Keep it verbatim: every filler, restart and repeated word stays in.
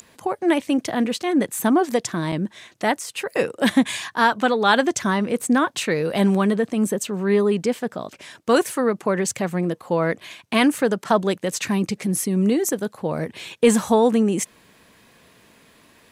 important, I think, to understand that some of the time that's true, uh, but a lot of the time it's not true. And one of the things that's really difficult, both for reporters covering the court and for the public that's trying to consume news of the court, is holding these